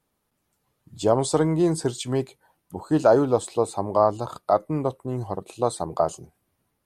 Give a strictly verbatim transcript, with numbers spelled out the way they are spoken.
Жамсрангийн сэржмийг бүхий л аюул ослоос хамгаалах гадна дотнын хорлолоос хамгаална.